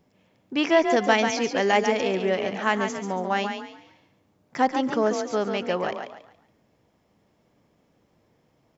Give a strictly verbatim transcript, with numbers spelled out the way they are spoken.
Bigger turbines sweep a larger area and harness more wind, cutting costs per megawatt.